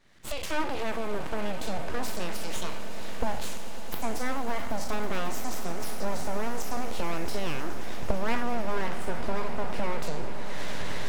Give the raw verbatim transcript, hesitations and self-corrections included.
Sexual behavior reported to the postmaster ship, which, since all the work was done by assistants, was the one senator in town, the one reward for political purity.